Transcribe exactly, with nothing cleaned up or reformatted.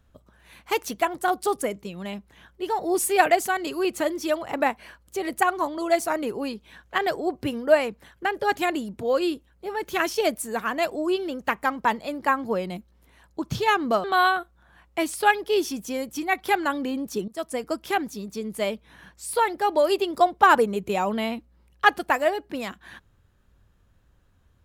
迄一工走足侪场呢。你讲吴思瑶咧选立委，陈前诶，不，即个张宏禄咧选立委，咱的吴秉叡，咱都要听李博义，你要听谢子涵咧，吴英玲逐工办演讲会呢，有忝无吗？诶，选举是真真正欠人人情，足侪佫欠钱真侪，选佫无一定讲百面一条呢，啊，都逐个要拼。